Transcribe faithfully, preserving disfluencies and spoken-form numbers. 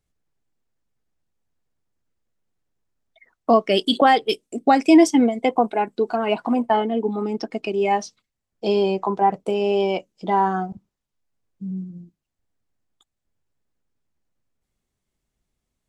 Ok, ¿y cuál, eh, cuál tienes en mente comprar tú? Que me habías comentado en algún momento que querías eh, comprarte, era... mm,